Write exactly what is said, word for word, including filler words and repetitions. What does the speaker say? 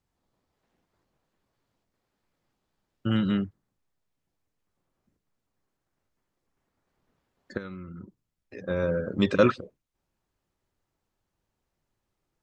امم كم؟ آه مئة ألف.